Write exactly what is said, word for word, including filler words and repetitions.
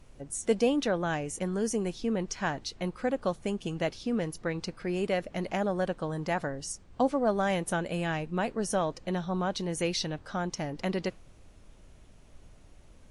The danger lies in losing the human touch and critical thinking that humans bring to creative and analytical endeavors. Over-reliance on A I might result in a homogenization of content and a